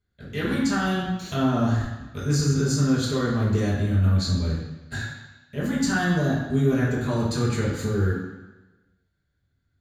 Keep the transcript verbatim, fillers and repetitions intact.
Every time, uh, this is this is another story of my dad, you know, knowing somebody. Every time that we would have to call a tow truck for